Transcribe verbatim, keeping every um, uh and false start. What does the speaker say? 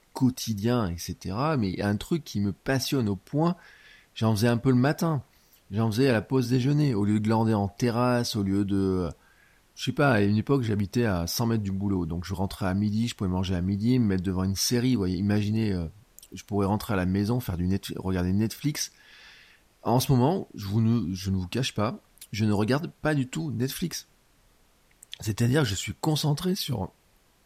quotidien, et cetera. Mais il y a un truc qui me passionne au point, j'en faisais un peu le matin. J'en faisais à la pause déjeuner, au lieu de glander en terrasse, au lieu de... Je sais pas, à une époque, j'habitais à cent mètres du boulot. Donc je rentrais à midi, je pouvais manger à midi, me mettre devant une série. Vous voyez, imaginez, euh, je pourrais rentrer à la maison, faire du net, regarder Netflix. En ce moment, je, vous ne, je ne vous cache pas, je ne regarde pas du tout Netflix. C'est-à-dire que je suis concentré sur